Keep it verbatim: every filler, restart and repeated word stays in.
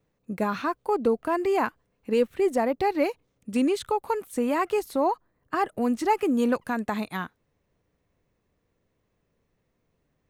ᱜᱟᱦᱟᱠ ᱠᱚ ᱫᱳᱠᱟᱱ ᱨᱮᱭᱟᱜ ᱨᱮᱯᱷᱨᱤᱡᱟᱨᱮᱴᱚᱨ ᱨᱮ ᱡᱤᱱᱤᱥ ᱠᱚ ᱠᱷᱚᱱ ᱥᱮᱭᱟ ᱜᱮ ᱥᱚ ᱟᱨ ᱚᱸᱡᱽᱨᱟ ᱜᱮ ᱧᱮᱞᱚᱜ ᱠᱟᱱ ᱛᱟᱦᱮᱸᱜᱼᱟ ᱾